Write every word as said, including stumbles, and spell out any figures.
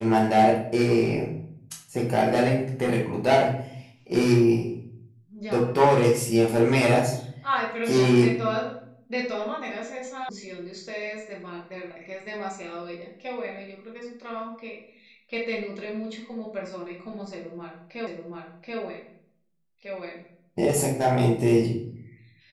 mandar eh, se encarga de, de reclutar eh, Ya. doctores y enfermeras Ay, pero mira, de que todas, de todas maneras esa función de ustedes de, ma- de verdad que es demasiado bella. Qué bueno, yo creo que es un trabajo que, que te nutre mucho como persona y como ser humano. Qué humano, qué bueno, qué bueno. exactamente